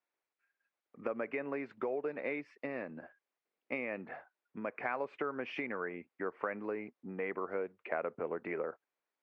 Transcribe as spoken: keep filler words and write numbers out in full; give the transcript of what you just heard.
the McGinley's Golden Ace Inn, and McAllister Machinery, your friendly neighborhood Caterpillar dealer.